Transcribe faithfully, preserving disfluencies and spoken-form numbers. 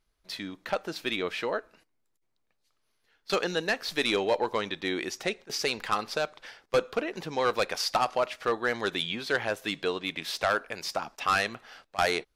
to cut this video short. So in the next video, what we're going to do is take the same concept, but put it into more of like a stopwatch program where the user has the ability to start and stop time by